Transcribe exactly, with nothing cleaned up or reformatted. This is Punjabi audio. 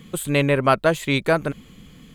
ਉਸ ਨੇ ਨਿਰਮਾਤਾ ਸ਼੍ਰੀਕਾਂਤ